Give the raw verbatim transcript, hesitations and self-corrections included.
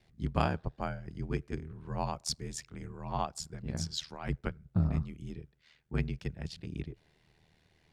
You buy a papaya, you wait till it rots, basically rots. That means Yeah. it's ripened, and then Uh, you eat it. When you can actually eat it.